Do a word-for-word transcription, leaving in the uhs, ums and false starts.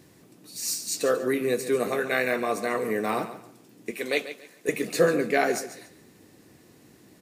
start reading it's doing one hundred ninety-nine miles an hour when you're not. It can make, they can turn the guys